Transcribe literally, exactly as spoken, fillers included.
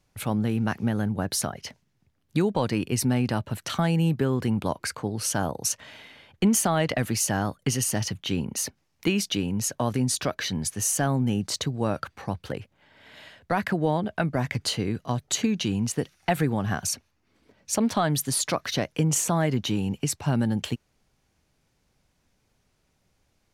From the Macmillan website. Your body is made up of tiny building blocks called cells. Inside every cell is a set of genes. These genes are the instructions the cell needs to work properly. B R C A one and B R C A two are two genes that everyone has. Sometimes the structure inside a gene is permanently